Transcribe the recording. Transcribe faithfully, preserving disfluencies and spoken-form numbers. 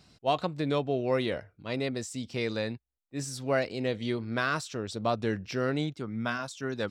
Welcome to Noble Warrior. My name is C K Lin. This is where I interview masters about their journey to master the